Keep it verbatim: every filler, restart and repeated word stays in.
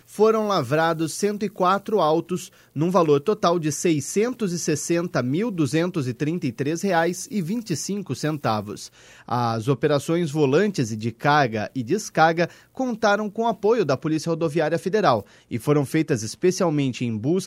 foram lavrados cento e quatro autos, num valor total de seiscentos e sessenta mil duzentos e trinta e três reais e vinte e cinco centavos. As operações volantes de carga e descarga contaram com apoio da Polícia Rodoviária Federal e foram feitas especialmente em busca